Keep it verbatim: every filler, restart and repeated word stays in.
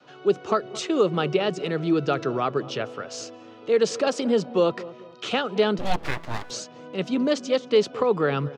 with part two of my dad's interview with Doctor Robert Jeffress. They're discussing his book, Countdown to Apocalypse. And if you missed yesterday's program,